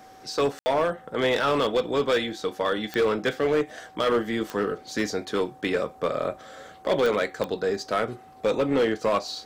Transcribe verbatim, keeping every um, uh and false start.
So far, I mean, I don't know, what what about you so far? Are you feeling differently? My review for Season two will be up uh, probably in like a couple days' time, but let me know your thoughts